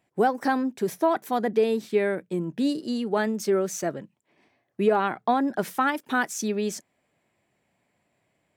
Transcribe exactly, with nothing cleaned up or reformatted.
Welcome to Thought for the Day here in B E one oh seven. We are on a five-part series